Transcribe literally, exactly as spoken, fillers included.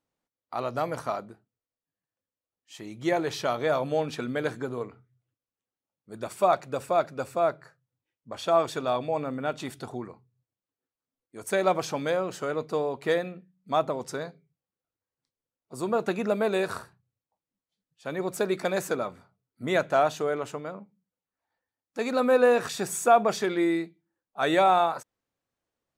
על אדם אחד שהגיע לשערי ארמון של מלך גדול, ודפק, דפק, דפק בשער של הארמון על מנת שיפתחו לו. יוצא אליו השומר, שואל אותו, כן, מה אתה רוצה? אז הוא אומר, תגיד למלך שאני רוצה להיכנס אליו. מי אתה? שואל השומר. תגיד למלך שסבא שלי היה